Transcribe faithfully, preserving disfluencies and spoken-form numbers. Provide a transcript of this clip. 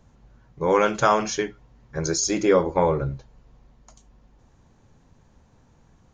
Golland Township, and the City of Golland.